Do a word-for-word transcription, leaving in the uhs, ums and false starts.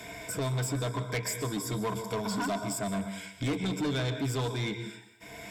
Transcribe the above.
Myslíme si to ako textový súbor, v ktorom Aha. sú zapísané jednotlivé epizódy